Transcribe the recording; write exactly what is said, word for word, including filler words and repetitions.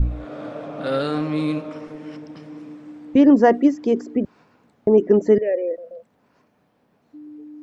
Аминь. Фильм «Записки экспедиционной канцелярии».